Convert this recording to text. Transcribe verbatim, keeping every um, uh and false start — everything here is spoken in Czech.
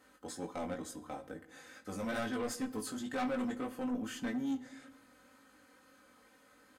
posloucháme do sluchátek. To znamená, že vlastně to, co říkáme do mikrofonu, už není